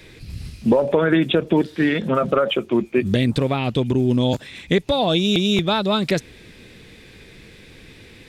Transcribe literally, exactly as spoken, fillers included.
Buon pomeriggio a tutti, un abbraccio a tutti. Ben trovato Bruno. E poi vado anche a